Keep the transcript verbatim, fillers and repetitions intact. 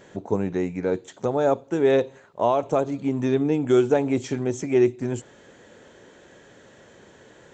bu konuyla ilgili açıklama yaptı ve ağır tahrik indiriminin gözden geçirilmesi gerektiğini